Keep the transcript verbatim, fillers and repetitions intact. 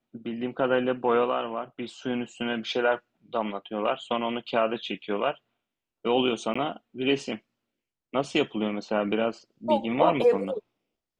Bildiğim kadarıyla boyalar var. Bir suyun üstüne bir şeyler damlatıyorlar. Sonra onu kağıda çekiyorlar. Ve oluyor sana bir resim. Nasıl yapılıyor mesela? Biraz Yok, bilgin var o mı bu ev konuda?